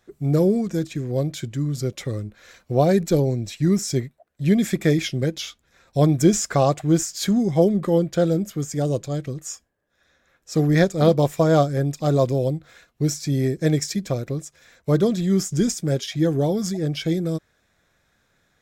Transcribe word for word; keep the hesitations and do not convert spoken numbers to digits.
know that you want to do the turn. Why don't use the unification match on this card with two homegrown talents with the other titles? So we had Alba Fire and Isla Dawn with the N X T titles. Why don't you use this match here, Rousey and Shayna?